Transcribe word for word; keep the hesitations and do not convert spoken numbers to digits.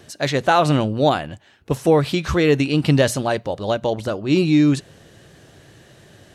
actually one thousand one, before he created the incandescent light bulb, the light bulbs that we use